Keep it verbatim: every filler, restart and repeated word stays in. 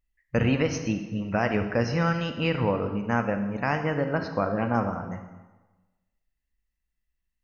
Rivestì in varie occasioni il ruolo di nave ammiraglia della squadra navale.